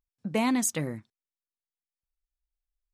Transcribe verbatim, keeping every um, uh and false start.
Banister.